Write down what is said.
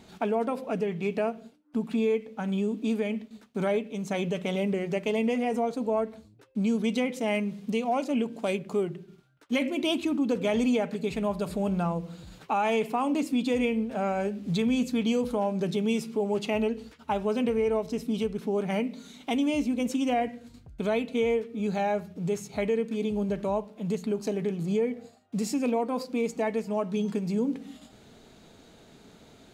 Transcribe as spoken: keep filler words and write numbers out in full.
a lot of other data to create a new event right inside the calendar. The calendar has also got new widgets and they also look quite good. Let me take you to the gallery application of the phone now. I found this feature in uh, Jimmy's video from the Jimmy's promo channel. I wasn't aware of this feature beforehand. Anyways, you can see that right here you have this header appearing on the top, and this looks a little weird. This is a lot of space that is not being consumed.